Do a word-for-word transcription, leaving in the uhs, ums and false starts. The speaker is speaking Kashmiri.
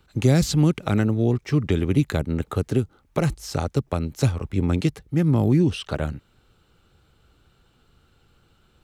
گیس مٔٹ انن وول چھ ڈلیوری کرنہٕ خٲطرٕ پرٛیتھ ساتہٕ پنژہَ رۄپیہ منگتھ مےٚ مویوٗس کران۔